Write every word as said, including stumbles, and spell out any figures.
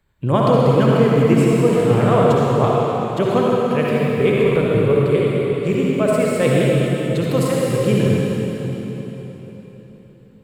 ᱱᱚᱣᱟ ᱫᱚ ᱫᱤᱱᱟᱹᱢ ᱜᱮ ᱵᱤᱫᱮᱥᱤ ᱠᱚ ᱦᱟᱨᱟ ᱦᱚᱪᱚ ᱠᱚᱣᱟ ᱡᱚᱠᱷᱚᱱ ᱴᱨᱟᱯᱷᱤᱠ ᱵᱮᱼᱜᱷᱚᱴᱚᱱ ᱵᱮᱜᱚᱨ ᱜᱮ ᱦᱤᱨᱤᱡ ᱯᱟᱹᱥᱤᱨ ᱥᱟᱹᱦᱤᱡ ᱡᱚᱛᱚ ᱥᱮᱫ ᱞᱤᱸᱜᱤᱱᱟ ᱾